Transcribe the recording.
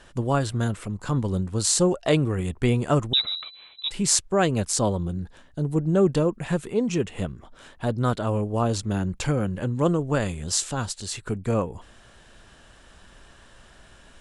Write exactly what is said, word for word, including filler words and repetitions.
The wise man from Cumberland was so angry at being outwitted, he sprang at Solomon, and would no doubt have injured him, had not our wise man turned and run away as fast as he could go.